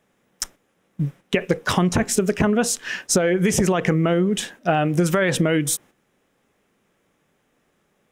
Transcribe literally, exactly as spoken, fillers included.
get the context of the canvas. So this is like a mode. Um, there's various modes